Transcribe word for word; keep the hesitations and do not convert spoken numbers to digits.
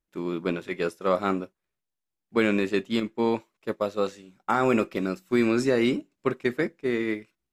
tú, bueno, seguías trabajando. Bueno, en ese tiempo, ¿qué pasó así? Ah, bueno, que nos fuimos de ahí. ¿Por qué fue? Que